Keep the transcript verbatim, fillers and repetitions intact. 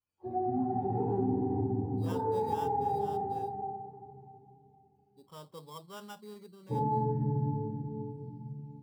याद कर याद कर याद कर बुखार तो बहुत बार नापी होगी तूने।